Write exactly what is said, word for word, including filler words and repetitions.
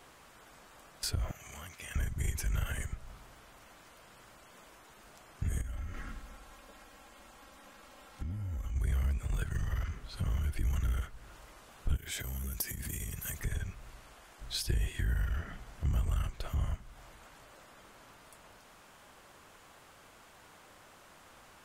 So, what can it be tonight? Yeah. Well, we are in the living room, so if you want to put a show on the T V, I could stay here on my laptop.